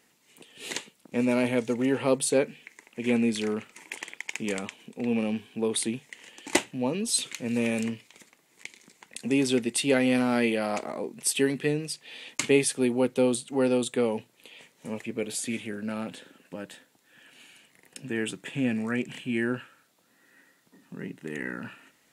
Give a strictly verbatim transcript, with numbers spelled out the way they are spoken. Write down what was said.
And then I have the rear hub set. Again, these are the uh, aluminum Losi ones. And then these are the T I N I uh, steering pins. Basically, what those where those go. I don't know if you're able to see it here or not, but there's a pin right here, right there.